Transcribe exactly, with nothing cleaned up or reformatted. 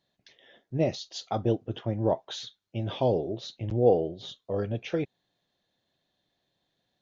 Nests are built between rocks, in holes in walls or in a tree.